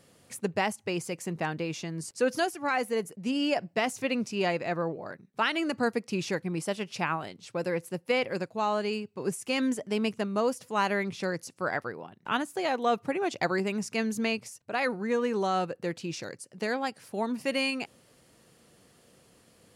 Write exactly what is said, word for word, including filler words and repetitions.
the best basics and foundations, so it's no surprise that it's the best fitting tee I've ever worn. Finding the perfect t-shirt can be such a challenge, whether it's the fit or the quality, but with Skims, they make the most flattering shirts for everyone. Honestly, I love pretty much everything Skims makes, but I really love their t-shirts. They're like form-fitting.